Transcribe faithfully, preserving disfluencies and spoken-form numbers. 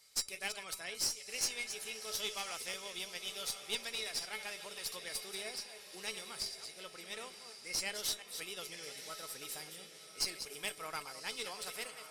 ¿Qué tal? ¿Cómo estáis? tres y veinticinco, soy Pablo Acebo, bienvenidos, bienvenidas, arranca Deportes Cope Asturias, un año más, así que lo primero, desearos feliz dos mil veinticuatro, feliz año, es el primer programa del año y lo vamos a hacer